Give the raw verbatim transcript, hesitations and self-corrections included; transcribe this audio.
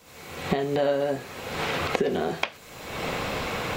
and uh, then uh,